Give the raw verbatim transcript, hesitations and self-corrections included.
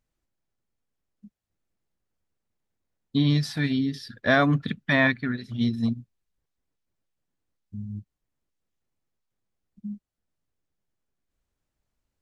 Isso, isso. É um tripé que eles dizem.